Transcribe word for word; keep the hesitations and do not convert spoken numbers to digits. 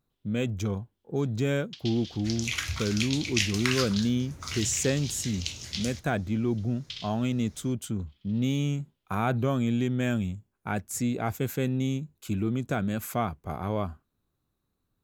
mẹ́jọ. Ó jẹ́ kurukuru pẹ̀lú òjò rírọ̀ ní pẹ̀sẹ́ǹtì mẹ́tàdínlógún, ọ̀rìn ní tútù ní àádọ́rin lé mẹ́rin àti afẹ́fẹ́ ní kìlómítà mẹ́fà per hour.